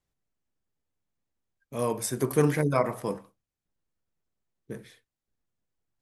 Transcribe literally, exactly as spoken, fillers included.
اه بس الدكتور مش عايز يعرفها له. ماشي.